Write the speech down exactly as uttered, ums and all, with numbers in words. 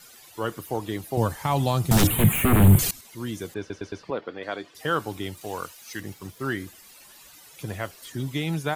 right before game four, how long can they keep shooting threes at this, this, this clip? And they had a terrible game four shooting from three. Can they have two games that